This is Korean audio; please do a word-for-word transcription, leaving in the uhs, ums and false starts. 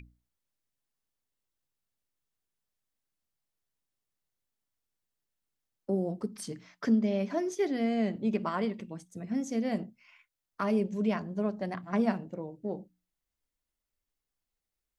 오, 그치. 근데 현실은 이게 말이 이렇게 멋있지만 현실은 아예 물이 안 들어올 때는 아예 안 들어오고